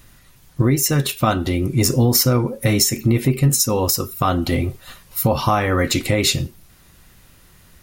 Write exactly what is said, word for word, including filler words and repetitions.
Research funding is also a significant source of funding for higher education.